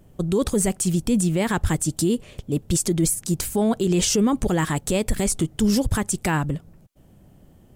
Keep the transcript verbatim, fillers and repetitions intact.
D'autres activités d'hiver à pratiquer, les pistes de ski de fond et les chemins pour la raquette restent toujours praticables.